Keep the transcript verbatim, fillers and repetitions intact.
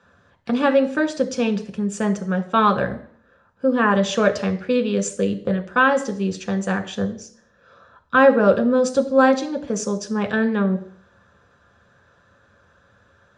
and having first obtained the consent of my father, who had a short time previously been apprised of these transactions, I wrote a most obliging epistle to my unknown